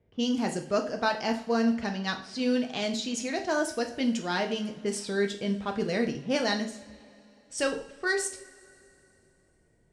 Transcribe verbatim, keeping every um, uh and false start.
King has a book about F one coming out soon, and she's here to tell us what's been driving this surge in popularity. Hey, Alanis. So first,